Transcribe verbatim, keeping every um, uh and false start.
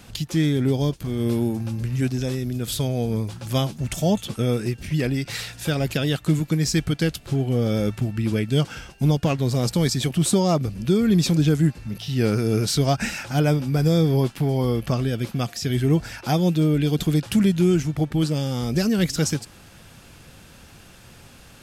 quitter l'Europe euh, au milieu des années mille neuf cent vingt ou trente euh, et puis aller faire la carrière que vous connaissez peut-être pour, euh, pour Billy Wilder. On en parle dans un instant et c'est surtout Sorab de l'émission Déjà Vu qui euh, sera à la manœuvre pour euh, parler avec Marc Cerisolo. Avant de les retrouver tous les deux, je vous propose un dernier extrait. Cette